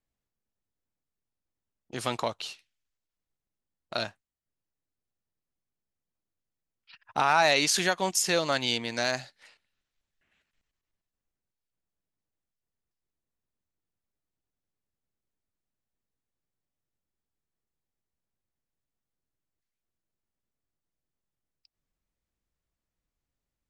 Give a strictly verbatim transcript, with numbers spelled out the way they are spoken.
E Bangkok. É. Ah, é, isso já aconteceu no anime, né?